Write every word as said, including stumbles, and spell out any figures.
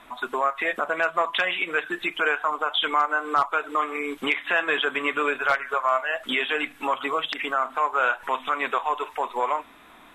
sytuację. Natomiast no, część inwestycji, które są zatrzymane, na pewno nie chcemy, żeby nie były zrealizowane. Jeżeli możliwości finansowe po stronie dochodów pozwolą,